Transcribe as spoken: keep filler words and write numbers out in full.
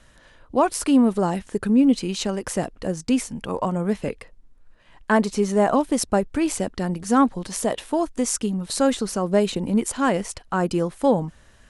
What scheme of life the community shall accept as decent or honorific. And it is their office by precept and example to set forth this scheme of social salvation in its highest, ideal form,